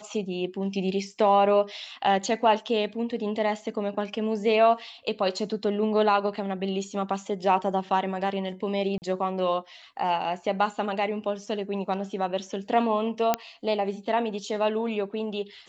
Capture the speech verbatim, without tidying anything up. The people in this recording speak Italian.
di punti di ristoro, eh, c'è qualche punto di interesse come qualche museo e poi c'è tutto il lungolago che è una bellissima passeggiata da fare magari nel pomeriggio quando eh, si abbassa magari un po' il sole, quindi quando si va verso il tramonto. Lei la visiterà, mi diceva a luglio, quindi